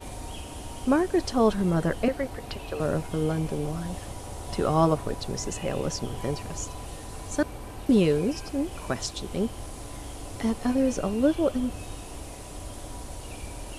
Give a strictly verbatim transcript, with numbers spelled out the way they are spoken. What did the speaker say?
Margaret told her mother every particular of her London life, to all of which Missus Hale listened with interest, some amused and questioning, at others a little in